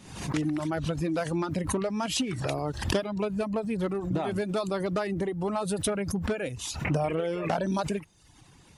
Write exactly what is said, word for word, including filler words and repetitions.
non ho mai plătit matriculă mașină, care am plătit, am plătit. Da. Eventual, dacă dai în tribunal, să-ți o recuperezi. Dar are matriculă.